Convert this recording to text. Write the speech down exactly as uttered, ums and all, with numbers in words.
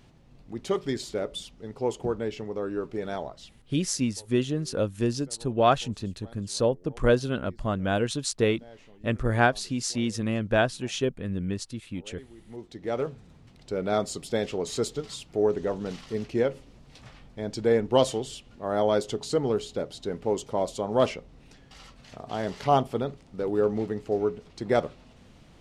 We took these steps in close coordination with our European allies. He sees visions of visits to Washington to consult the president upon matters of state, and perhaps he sees an ambassadorship in the misty future. We've moved together to announce substantial assistance for the government in Kiev. And today in Brussels, our allies took similar steps to impose costs on Russia. Uh, I am confident that we are moving forward together.